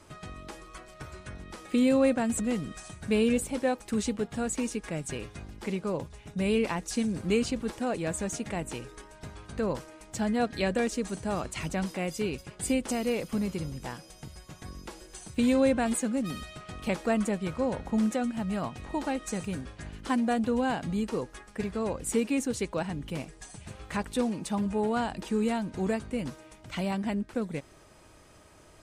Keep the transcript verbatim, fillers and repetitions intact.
브이오에이 방송은 매일 새벽 두 시부터 세 시까지, 그리고 매일 아침 네 시부터 여섯 시까지, 또 저녁 여덟 시부터 자정까지 세 차례 보내드립니다. 브이오에이 방송은 객관적이고 공정하며 포괄적인 한반도와 미국 그리고 세계 소식과 함께 각종 정보와 교양, 오락 등 다양한 프로그램